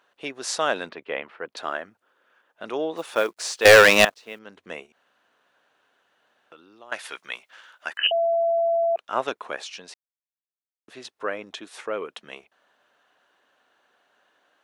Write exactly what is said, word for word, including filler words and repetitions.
He was silent again for a time, and all the folks staring at him and me. The life of me, I could what other questions of his brain to throw at me.